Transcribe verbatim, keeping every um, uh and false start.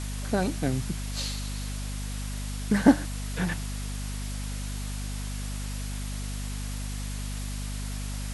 ครั้งหนึ่ง